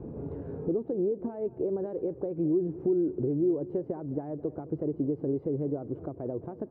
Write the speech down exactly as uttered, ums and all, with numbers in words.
तो दोस्तों ये था एक एम आधार ऐप का एक यूजफुल रिव्यू। अच्छे से आप जाए तो काफ़ी सारी चीज़ें सर्विसेज है जो आप उसका फ़ायदा उठा सकते हैं।